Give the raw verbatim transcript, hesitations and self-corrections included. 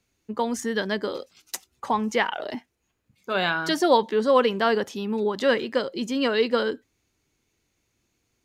公司的那个框架了、欸、对啊，就是我比如说我领到一个题目，我就有一个已经有一个